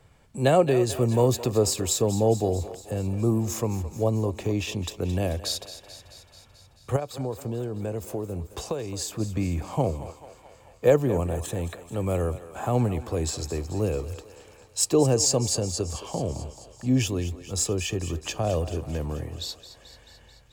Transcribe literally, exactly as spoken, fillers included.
Nowadays, when most of us are so mobile and move from one location to the next, perhaps a more familiar metaphor than place would be home. Everyone, I think, no matter how many places they've lived, still has some sense of home, usually associated with childhood memories.